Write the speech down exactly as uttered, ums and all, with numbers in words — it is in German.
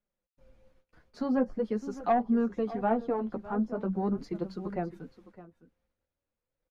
Zusätzlich ist es auch möglich, weiche und gepanzerte Bodenziele zu bekämpfen.